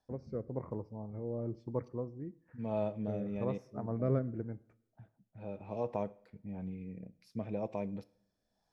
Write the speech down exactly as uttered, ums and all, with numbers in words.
خلاص يعتبر خلصنا اللي هو السوبر كلاس دي. ما ما آه يعني خلاص عملنا لها امبلمنت. ه- هقطعك، يعني تسمح لي اقطعك بس.